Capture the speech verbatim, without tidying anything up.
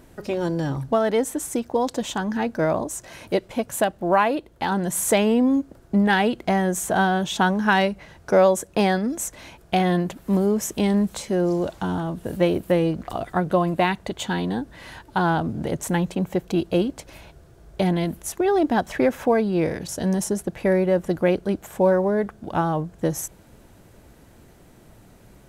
Working on now? Well, it is the sequel to Shanghai Girls. It picks up right on the same night as uh, Shanghai Girls ends and moves into, uh, they, they are going back to China. Um, it's nineteen fifty-eight. And it's really about three or four years. And this is the period of the Great Leap Forward, uh, this